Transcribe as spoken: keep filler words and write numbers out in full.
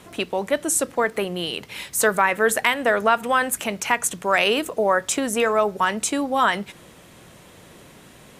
people get the support they need. Survivors and their loved ones can text BRAVE or two zero one two one